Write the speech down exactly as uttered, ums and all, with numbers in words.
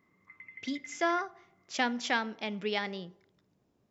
Pizza Cham Cham and Biryani